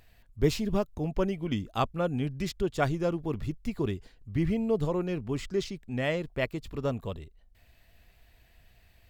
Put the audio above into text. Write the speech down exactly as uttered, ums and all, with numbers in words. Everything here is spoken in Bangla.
বেশিরভাগ কোম্পানিগুলি আপনার নির্দিষ্ট চাহিদার উপর ভিত্তি করে বিভিন্ন ধরনের বৈশ্লেষিক ন্যায়ের প্যাকেজ প্রদান করে।